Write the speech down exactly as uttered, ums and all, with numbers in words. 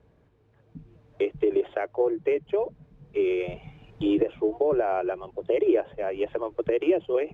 este, le sacó el techo eh, y derrumbó la, la mampostería, o sea, y esa mampostería eso es